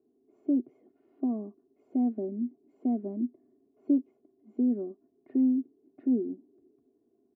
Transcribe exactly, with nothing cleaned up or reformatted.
six four seven seven six zero three three.